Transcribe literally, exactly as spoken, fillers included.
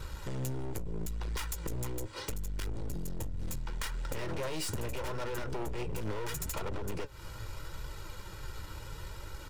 Ayan guys, nilagyan ko na rin ng tubig in loob para bumigat.